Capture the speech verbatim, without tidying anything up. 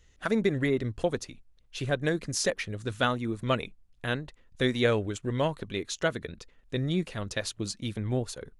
Having been reared in poverty, she had no conception of the value of money, and, though the Earl was remarkably extravagant, the new Countess was even more so.